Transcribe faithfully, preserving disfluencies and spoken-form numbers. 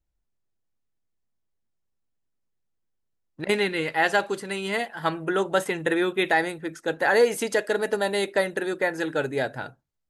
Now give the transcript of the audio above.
नहीं नहीं नहीं, ऐसा कुछ नहीं है, हम लोग बस इंटरव्यू की टाइमिंग फिक्स करते हैं। अरे इसी चक्कर में तो मैंने एक का इंटरव्यू कैंसिल कर दिया था।